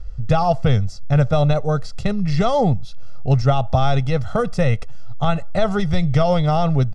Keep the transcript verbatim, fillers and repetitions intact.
Dolphins. N F L Network's Kim Jones will drop by to give her take on everything going on with